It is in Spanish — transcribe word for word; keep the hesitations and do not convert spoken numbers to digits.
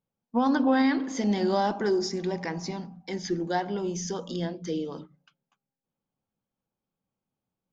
Ron Graham se negó a producir la canción, en su lugar lo hizo Ian Taylor.